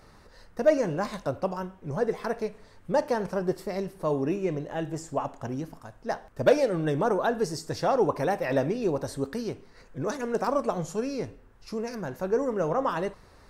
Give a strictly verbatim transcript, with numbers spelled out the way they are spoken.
تبين لاحقا طبعا أنه هذه الحركة ما كانت ردة فعل فورية من ألفيس وعبقرية فقط، لا، تبين أنه نيمار وألفيس استشاروا وكالات إعلامية وتسويقية أنه إحنا بنتعرض لعنصرية، شو نعمل؟ فقالوا لهم لو رمى عليكم